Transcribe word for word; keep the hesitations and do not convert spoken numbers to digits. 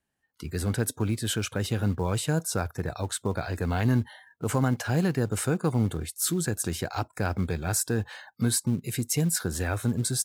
Die gesundheitspolitische Sprecherin Borchert sagte der Augsburger Allgemeinen, bevor man Teile der Bevölkerung durch zusätzliche Abgaben belaste, müssten Effizienzreserven im System